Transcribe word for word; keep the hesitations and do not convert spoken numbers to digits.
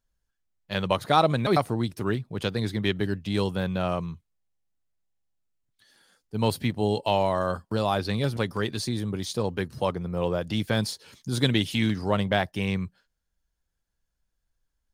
And the Bucs got him, and now he's out for week three, which I think is going to be a bigger deal than um, than most people are realizing. He hasn't played great this season, but he's still a big plug in the middle of that defense. This is going to be a huge running back game